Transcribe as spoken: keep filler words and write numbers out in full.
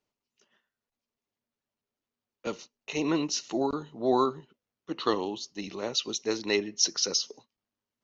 Of Caiman's four war patrols, the last was designated successful.